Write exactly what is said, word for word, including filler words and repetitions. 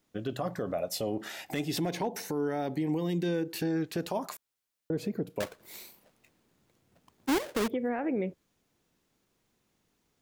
to talk to her about it. So thank you so much, Hope, for uh, being willing to, to, to talk for her Secrets book. Thank you for having me.